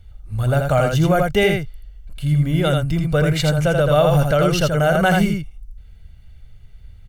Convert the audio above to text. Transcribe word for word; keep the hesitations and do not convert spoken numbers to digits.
मला काळजी वाटते की मी अंतिम परीक्षांचा दबाव हाताळू शकणार नाही.